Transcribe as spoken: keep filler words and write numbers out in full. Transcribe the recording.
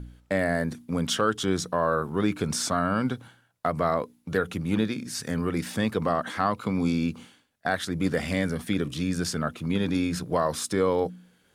And when churches are really concerned about their communities and really think about how can we actually be the hands and feet of Jesus in our communities while still